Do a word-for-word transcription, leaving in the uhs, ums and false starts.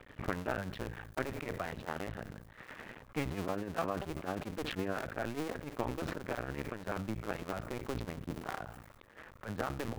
फंडा च पढ़ के पाए जा रहे हैं। केजरीवाल ने दावा किया कि पिछलियां अकाली और कांग्रेस सरकारों ने पंजाब की भलाई वास्ते कुछ नहीं किया। पंजाब के